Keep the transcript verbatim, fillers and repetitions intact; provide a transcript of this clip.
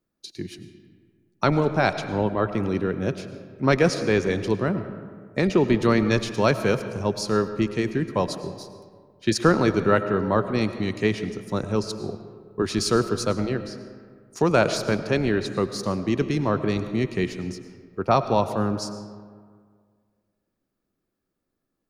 Institution. I'm Will Patch, Enrollment Marketing Leader at Niche, and my guest today is Angela Brown. Angela will be joining Niche July fifth to help serve P K through twelve schools. She's currently the Director of Marketing and Communications at Flint Hills School, where she served for seven years. Before that, she spent ten years focused on B two B marketing and communications for top law firms